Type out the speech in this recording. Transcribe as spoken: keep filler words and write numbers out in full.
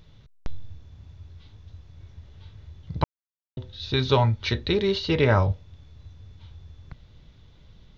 сезон четыре сериал